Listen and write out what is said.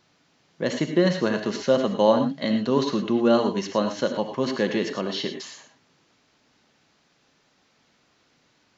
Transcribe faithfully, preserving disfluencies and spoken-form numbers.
Recipients will have to serve a bond, and those who do well will be sponsored for postgraduate scholarships.